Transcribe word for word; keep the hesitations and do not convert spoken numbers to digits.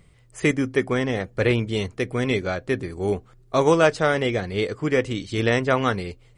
စေသူတစ်ကွင်းနဲ့ပရိန်ပြင်တစ်ကွင်းတွေကတစ်တွေကိုဩဂုတ်လခြောက်ရက်နေ့ကနေအခုတည်းထိရေလမ်းကြောင်းကနေ